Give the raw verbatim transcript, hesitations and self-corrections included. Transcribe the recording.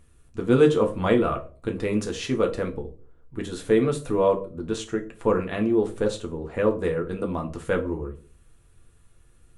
The village of Mailar contains a Shiva temple, which is famous throughout the district for an annual festival held there in the month of February.